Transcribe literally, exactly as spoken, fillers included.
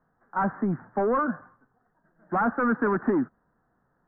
I see four. Last service there were two.